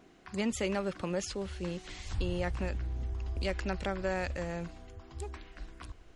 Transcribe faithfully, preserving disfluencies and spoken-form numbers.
Więcej nowych pomysłów i, i jak, jak naprawdę y,